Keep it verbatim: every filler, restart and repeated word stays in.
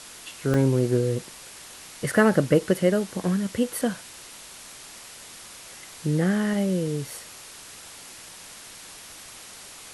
Extremely good. It's kind of like a baked potato, but on a pizza. Nice.